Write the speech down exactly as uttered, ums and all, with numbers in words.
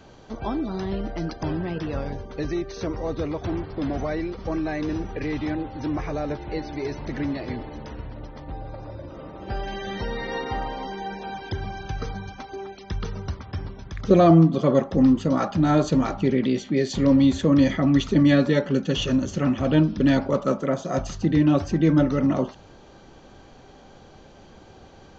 online and on radio. إذا تسمعوا ذلكم بموبايل أونلاين راديو زم حلالة إس بي إس تقرينيا إيو. سلام زخبركم سمعتنا سمعتي راديو إس بي إس لومي سوني حموشت ميازيا كلتشن أسران حدن بناك وطات راسعات استدينا استدي ملبرن أوس